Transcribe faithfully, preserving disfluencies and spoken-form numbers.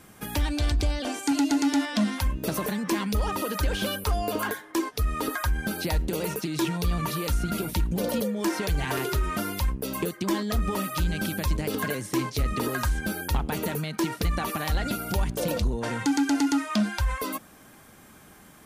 Da minha delicinha, eu sou franca amor quando o teu chegou. Dia dois de junho, um dia assim que eu fico muito emocionado. Eu tenho uma Lamborghini aqui pra te dar de presente dia doze. Um apartamento de frente à praia lá de Porto Seguro.